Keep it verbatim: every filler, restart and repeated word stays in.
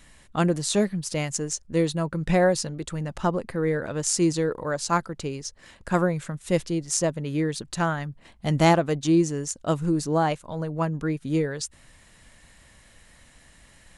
Under the circumstances, there is no comparison between the public career of a Caesar or a Socrates, covering from fifty to seventy years of time, and that of a Jesus, of whose life only one brief year is